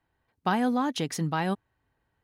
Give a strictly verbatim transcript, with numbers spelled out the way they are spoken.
Biologics and bio